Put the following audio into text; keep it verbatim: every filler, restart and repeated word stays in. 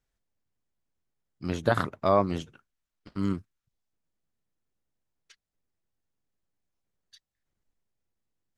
مش داخل، اه مش. امم.